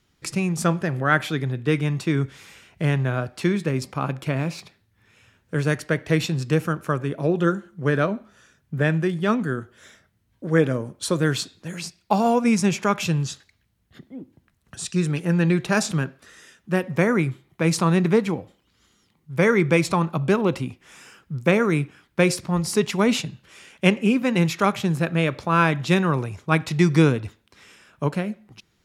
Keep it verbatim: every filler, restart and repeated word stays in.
sixteen, something we're actually going to dig into in uh, Tuesday's podcast. There's expectations different for the older widow than the younger widow. So there's there's all these instructions, excuse me, in the New Testament that vary based on individual, vary based on ability, vary based upon situation, and even instructions that may apply generally, like to do good. Okay?